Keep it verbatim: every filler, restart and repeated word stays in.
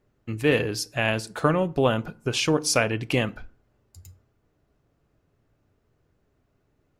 Viz as Colonel Blimp the Short-Sighted Gimp.